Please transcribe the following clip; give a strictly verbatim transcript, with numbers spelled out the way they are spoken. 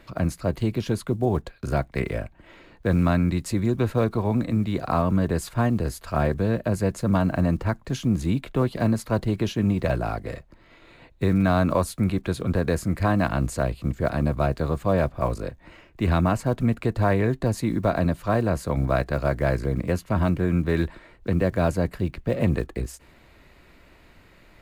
Ein strategisches Gebot, sagte er. Wenn man die Zivilbevölkerung in die Arme des Feindes treibe, ersetze man einen taktischen Sieg durch eine strategische Niederlage. Im Nahen Osten gibt es unterdessen keine Anzeichen für eine weitere Feuerpause. Die Hamas hat mitgeteilt, dass sie über eine Freilassung weiterer Geiseln erst verhandeln will, wenn der Gaza-Krieg beendet ist.